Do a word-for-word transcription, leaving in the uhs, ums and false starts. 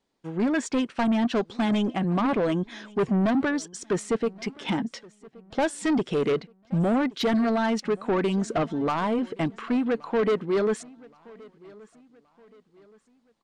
real estate financial planning and modeling with numbers specific to Kent, plus syndicated, more generalized recordings of live and pre-recorded real estate